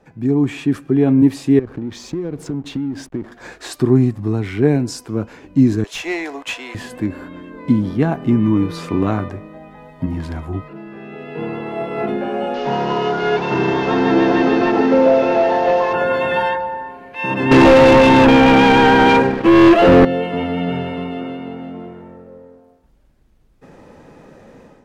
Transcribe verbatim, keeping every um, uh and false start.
берущий в плен не всех, лишь сердцем чистых, струит блаженство из очей лучистых, и я иную слады не зову.